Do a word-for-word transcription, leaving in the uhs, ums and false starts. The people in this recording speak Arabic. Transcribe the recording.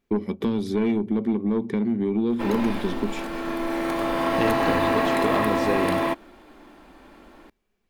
وحطها ازاي وبلا بلا بلا والكلام اللي بيقولوه ده، فبرضه مبتظبطش. هي بتبقى مظبوطش، بتبقى عاملة ازاي يعني؟